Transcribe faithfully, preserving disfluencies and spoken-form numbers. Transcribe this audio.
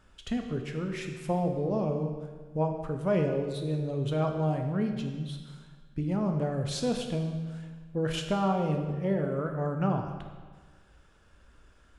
Temperature should fall below what prevails in those outlying regions beyond our system where sky and air are not.